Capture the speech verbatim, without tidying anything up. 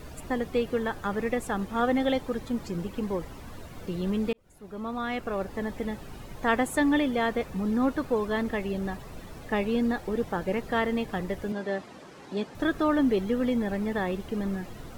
സ്ഥലത്തേക്കുള്ള അവരുടെ സംഭാവനകളെക്കുറിച്ചും ചിന്തിക്കുമ്പോൾ ടീമിന്റെ സുഗമമായ പ്രവർത്തനത്തിന് തടസ്സങ്ങളില്ലാതെ മുന്നോട്ടു പോകാൻ കഴിയുന്ന കഴിയുന്ന ഒരു പകരക്കാരനെ കണ്ടെത്തുന്നത് എത്രത്തോളം വെല്ലുവിളി നിറഞ്ഞതായിരിക്കുമെന്ന്